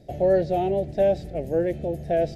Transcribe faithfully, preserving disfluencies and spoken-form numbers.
Horizontal test, a vertical test.